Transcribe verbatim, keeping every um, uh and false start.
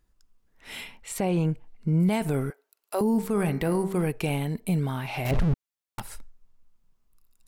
saying never over and over again in my head,